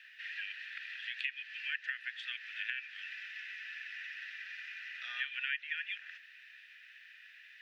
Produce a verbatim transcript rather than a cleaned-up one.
You came up on my traffic stop with a handgun. Um, you have an I D on you?